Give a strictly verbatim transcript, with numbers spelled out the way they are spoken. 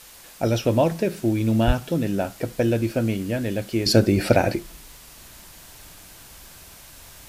Alla sua morte fu inumato nella cappella di famiglia nella chiesa dei Frari.